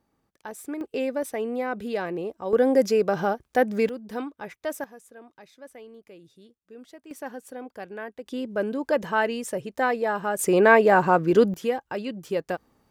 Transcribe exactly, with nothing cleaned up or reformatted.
अस्मिन् एव सैन्याभियाने औरङ्गजेबः तद्विरुद्धं अष्टसहस्रं अश्वसैनिकैः, विंशतिसहस्रं कर्णाटकी बन्दूकधारीसहितायाः सेनायाः विरुद्ध्य अयुद्ध्यत।